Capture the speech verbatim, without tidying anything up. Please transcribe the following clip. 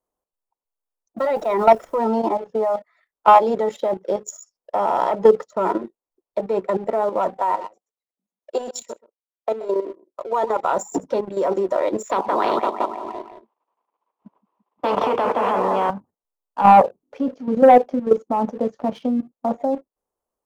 But again, like for me, I feel uh, leadership it's uh, a big term, a big umbrella that each, I mean, one of us can be a leader in some way. Thank you, Doctor Hania. Uh, Pete, would you like to respond to this question also?